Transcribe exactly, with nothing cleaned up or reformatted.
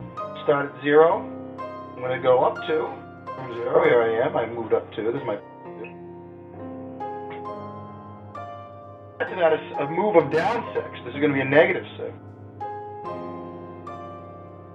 Start at zero. I'm going to go up two. From zero, here I am. I moved up two. This is my. That's not a, a move of down six. This is going to be a negative six.